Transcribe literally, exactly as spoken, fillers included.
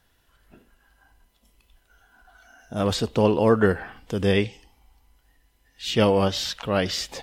That was a tall order today. Show us Christ.